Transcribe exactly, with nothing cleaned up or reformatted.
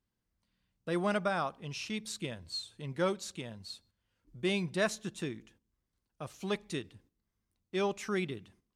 They went about in sheepskins, in goatskins, being destitute, afflicted, ill-treated,